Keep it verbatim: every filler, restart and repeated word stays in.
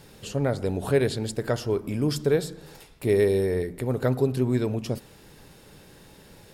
Personas de mujeres, en este caso ilustres, que, que, bueno, que han contribuido mucho a